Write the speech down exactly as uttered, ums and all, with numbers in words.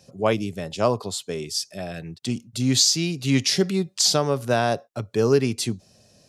white evangelical space. And do, do you see, do you attribute some of that ability to